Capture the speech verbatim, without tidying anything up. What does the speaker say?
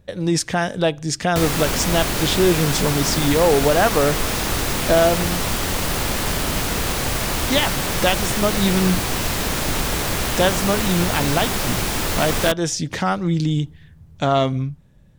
and these kind like these kind of like snap decisions from the C E O or whatever, um, yeah, that is not even that is not even unlikely, right? That is, you can't really um,